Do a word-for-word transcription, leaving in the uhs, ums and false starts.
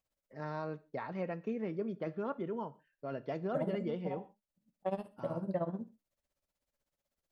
À, trả theo đăng ký thì giống như trả góp vậy đúng không, gọi là trả góp để cho nó Đúng dễ hiểu. đúng à, đúng đúng.